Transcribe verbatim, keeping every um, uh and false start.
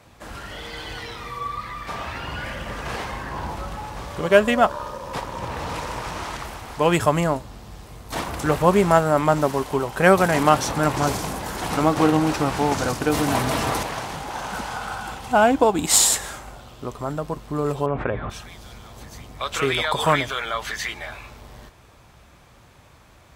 Que me cae encima. Bobby, hijo mío. Los Bobby me han mandado por culo. Creo que no hay más, menos mal. No me acuerdo mucho del juego, pero creo que no hay más. ¡Ay, Bobbies! Lo que me han dado por culo los golofrenos. Otro sí, día los cojones. En la oficina.